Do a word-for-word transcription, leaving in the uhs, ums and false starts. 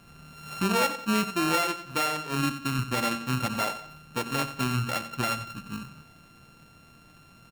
He wants me to write down only things that I think about, but not things I plan to do.